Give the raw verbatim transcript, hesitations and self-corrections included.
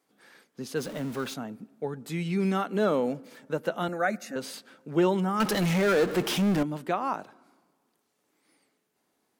He says in verse nine, or do you not know that the unrighteous will not inherit the kingdom of God?